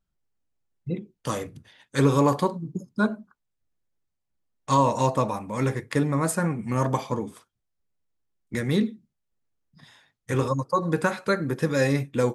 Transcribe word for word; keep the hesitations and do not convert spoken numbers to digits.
طيب، الغلطات بتاعتك. اه اه طبعا، بقول لك الكلمة مثلا من اربع حروف. جميل. الغلطات بتاعتك بتبقى ايه لو